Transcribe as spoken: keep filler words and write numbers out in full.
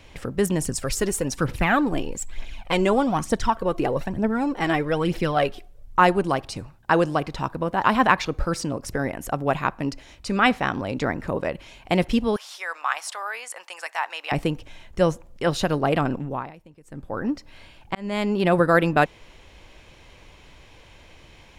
for businesses, for citizens, for families. And no one wants to talk about the elephant in the room. And I really feel like I would like to. I would like to talk about that. I have actual personal experience of what happened to my family during COVID. And if people hear my stories and things like that, maybe I think they'll it'll shed a light on why I think it's important. And then, you know, regarding budget,